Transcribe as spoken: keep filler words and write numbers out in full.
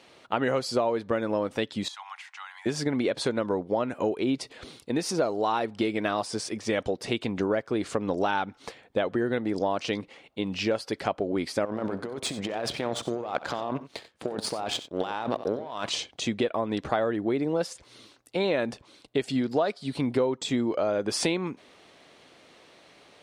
I'm your host, as always, Brendan Lowe, and thank you so much for joining me. This is going to be episode number one oh eight, and this is a live gig analysis example taken directly from the lab that we're going to be launching in just a couple weeks. Now remember, go to jazzpianoschool.com forward slash lab launch to get on the priority waiting list. And if you'd like, you can go to uh, the same